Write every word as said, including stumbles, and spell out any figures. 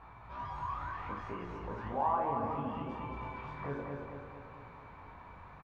Let's see, it's Y and P.